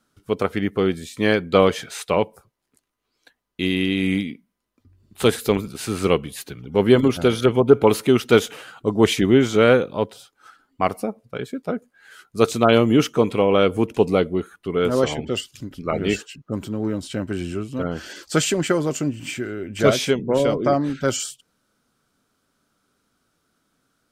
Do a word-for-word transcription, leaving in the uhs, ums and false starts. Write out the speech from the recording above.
potrafili powiedzieć nie, dość, stop i coś chcą zrobić z tym. Bo wiemy już tak. też, że Wody Polskie już też ogłosiły, że od marca, zdaje się, tak? Zaczynają już kontrolę wód podległych, które no właśnie są też, dla wiesz, nich. Kontynuując, chciałem powiedzieć, że no, tak. coś się musiało zacząć dziać, coś się bo musiało... tam też